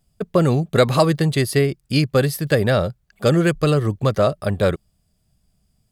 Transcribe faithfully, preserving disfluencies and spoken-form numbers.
కనురెప్పను ప్రభావితం చేసే ఈ పరిస్థితైన కనురెప్పల రుగ్మత అంటారు.